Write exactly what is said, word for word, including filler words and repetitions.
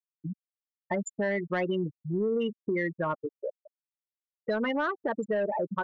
I started writing really clear job descriptions. So in my last episode, I talked